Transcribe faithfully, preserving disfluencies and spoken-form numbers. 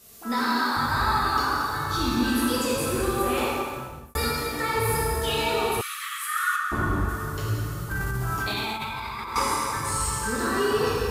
なあ、秘密基地作ろうぜ。絶対すっげえの作るさ。えー、ぐらい